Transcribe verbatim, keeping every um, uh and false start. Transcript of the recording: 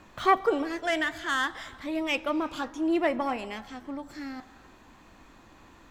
ขอบคุณมากเลยนะคะถ้ายังไงก็มาพักที่นี่บ่อยๆนะคะคุณลูกค้า